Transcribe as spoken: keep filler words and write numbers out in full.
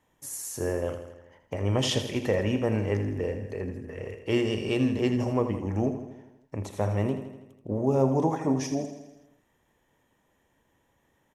بس آه، يعني ماشيه في ايه تقريبا ال ال ال ايه إيه ال- إيه اللي هما بيقولوه، انت فاهماني؟ و- وروحي وشوف.